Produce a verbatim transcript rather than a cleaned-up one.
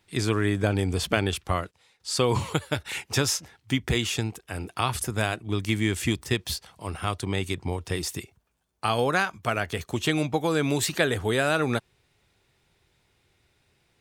is already done in the Spanish part. So just be patient, and after that we'll give you a few tips on how to make it more tasty. Ahora, para que escuchen un poco de música, les voy a dar una